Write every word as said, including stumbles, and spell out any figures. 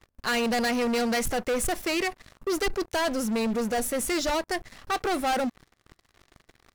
Ainda na reunião desta terça-feira, os deputados membros da C C J aprovaram